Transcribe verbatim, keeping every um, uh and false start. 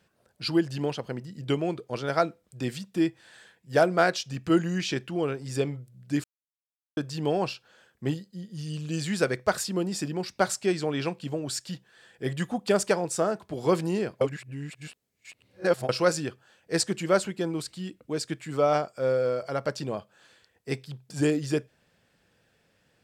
jouer le dimanche après-midi. Ils demandent en général d'éviter. Il y a le match, des peluches et tout. Ils aiment des fois le dimanche, mais ils, ils les usent avec parcimonie ces dimanches parce qu'ils ont les gens qui vont au ski. Et que du coup, quinze quarante-cinq pour revenir, du, du, du, on va choisir. Est-ce que tu vas ce week-end au ski ou est-ce que tu vas euh, à la patinoire? Et qu'ils ils aient